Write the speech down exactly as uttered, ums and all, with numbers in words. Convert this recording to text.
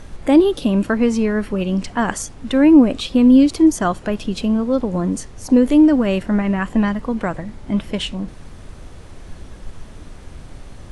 Then he came for his year of waiting to us, during which he amused himself by teaching the little ones, smoothing the way for my mathematical brother, and fishing.